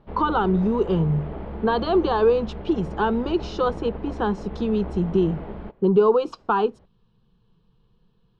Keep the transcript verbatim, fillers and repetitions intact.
call am U N. Na dem dey arrange peace and make sure say peace and security dey. Dem dey always fight